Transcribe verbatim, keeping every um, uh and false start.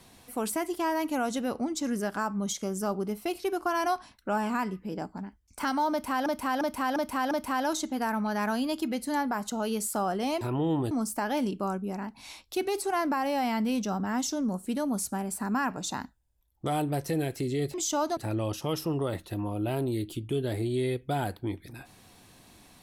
فرصتی کردن که راجع به اون چه روز قبل مشکل زا بوده فکری بکنن و راه حلی پیدا کنن. تمام تلاش تلاش تلاش تلاش تلاش پدر و مادرها اینه که بتونن بچه‌های سالم تموم مستقلی بار بیارن که بتونن برای آینده جامعهشون مفید و مثمر ثمر باشن. و البته نتیجه تلاش هاشون رو احتمالاً یکی دو دهه بعد میبینن.